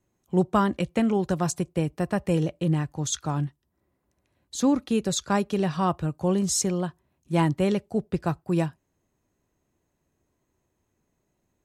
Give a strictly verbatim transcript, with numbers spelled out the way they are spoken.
Lupaan, etten luultavasti tee tätä teille enää koskaan. Suurkiitos kaikille HarperCollinsilla. Jään teille kuppikakkuja